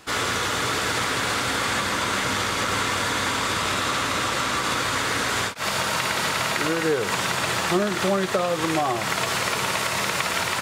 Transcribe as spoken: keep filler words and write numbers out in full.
Here it is, one hundred twenty thousand miles.